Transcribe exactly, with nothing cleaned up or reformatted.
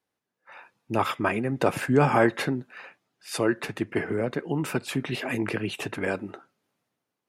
Nach meinem Dafürhalten sollte die Behörde unverzüglich eingerichtet werden.